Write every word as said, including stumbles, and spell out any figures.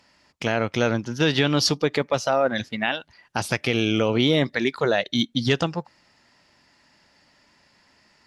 Claro, claro. Entonces yo no supe qué pasaba en el final hasta que lo vi en película y, y yo tampoco